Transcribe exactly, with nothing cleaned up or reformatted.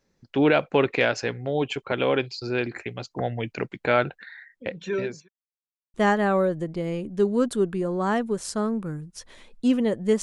altura porque hace mucho calor, entonces el clima es como muy tropical. Eh, es That hour of the day, the woods would be alive with songbirds. Even at this